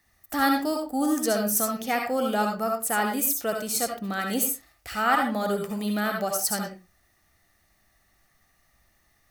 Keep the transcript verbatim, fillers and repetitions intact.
पाकिस्तानको कुल जनसङ्ख्याको लगभग चालिस प्रतिशत मानिस थार मरुभूमिमा बस्छन्।